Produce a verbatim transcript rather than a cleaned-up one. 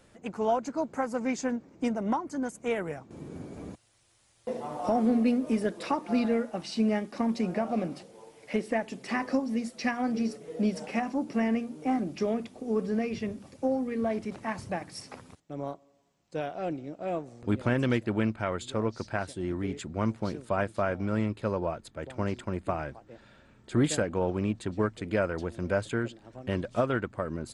ecological preservation in the mountainous area. Huang Hongbin is a top leader of Xin'an County government. He said to tackle these challenges needs careful planning and joint coordination of all related aspects. We plan to make the wind power's total capacity reach one point five five million kilowatts by twenty twenty-five. To reach that goal, we need to work together with investors and other departments